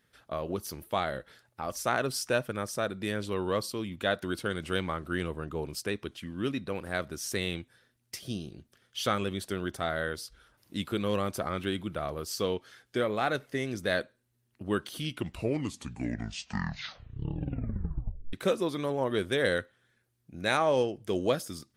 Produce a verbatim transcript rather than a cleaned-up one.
uh, with some fire. Outside of Steph and outside of D'Angelo Russell, you got the return of Draymond Green over in Golden State, but you really don't have the same team. Sean Livingston retires. You couldn't hold on to Andre Iguodala. So there are a lot of things that were key components to Golden State. Because those are no longer there, now the West is